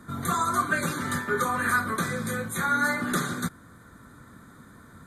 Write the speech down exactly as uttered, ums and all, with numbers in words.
Follow me, we're gonna have a real good time.